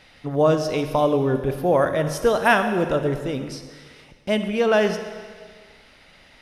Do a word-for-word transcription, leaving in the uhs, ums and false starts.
was a follower before and still am with other things, and realized